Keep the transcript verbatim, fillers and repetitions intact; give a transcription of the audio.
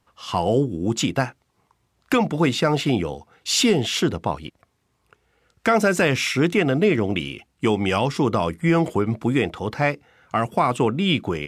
毫无忌惮，更不会相信有现世的报应。刚才在十殿的内容里有描述到冤魂不愿投胎，而化作厉鬼